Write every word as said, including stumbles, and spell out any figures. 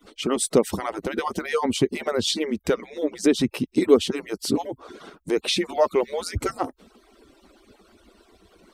שלא עשו את ההבחנה. ותמיד אמרתי ליום שאם אנשים יתעלמו מזה שכאילו השירים יצאו, ויקשיבו רק למוזיקה,